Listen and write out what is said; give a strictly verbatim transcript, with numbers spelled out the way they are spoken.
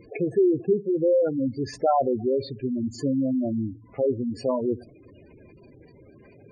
Because there were people there and they just started worshipping and singing and praising songs.